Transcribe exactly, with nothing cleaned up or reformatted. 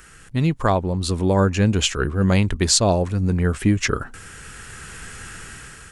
Many problems of large industry remain to be solved in the near future.